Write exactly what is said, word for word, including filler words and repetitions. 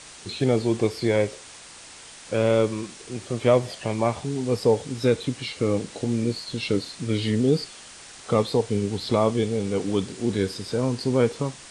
in China so, dass sie halt ähm, einen Fünfjahresplan machen, was auch sehr typisch für ein kommunistisches Regime ist. Gab es auch in Jugoslawien, in der U- UdSSR und so weiter.